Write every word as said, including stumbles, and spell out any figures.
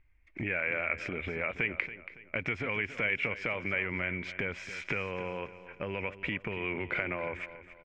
Yeah, yeah, absolutely. I think at this early stage of sales enablement, there's still a lot of people who kind of